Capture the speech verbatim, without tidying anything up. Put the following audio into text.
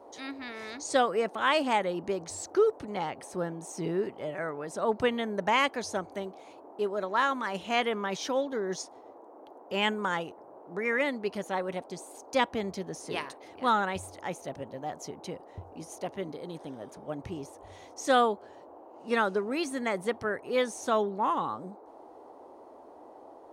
Mm-hmm. So if I had a big scoop neck swimsuit or was open in the back or something, it would allow my head and my shoulders and my rear end, because I would have to step into the suit. Yeah, yeah. Well, and I, I step into that suit too. You step into anything that's one piece. So, you know, the reason that zipper is so long